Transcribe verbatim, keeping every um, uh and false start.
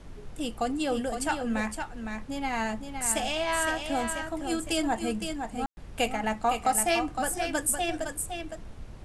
thì có nhiều thì lựa có chọn nhiều mà. chọn mà nên là, nên là sẽ, sẽ thường sẽ không ưu tiên hoạt hình, hoạt hình kể cả là có có, có xem, có, có vẫn, xem vẫn xem vẫn xem vẫn